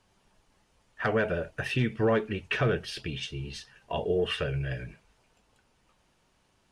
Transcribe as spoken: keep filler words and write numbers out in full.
However, a few brightly colored species are also known.